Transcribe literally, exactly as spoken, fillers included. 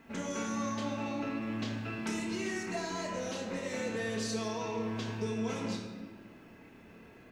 Did you die the day they saw the ones